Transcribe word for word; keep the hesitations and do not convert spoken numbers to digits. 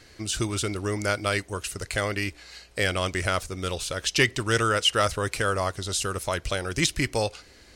who was in the room that night, works for the county, and on behalf of the Middlesex. Jake DeRitter at Strathroy Caradoc is a certified planner. These people